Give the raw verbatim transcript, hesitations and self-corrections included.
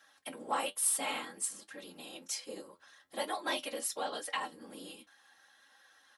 And White Sands is a pretty name too, but I don't like it as well as Avonlea.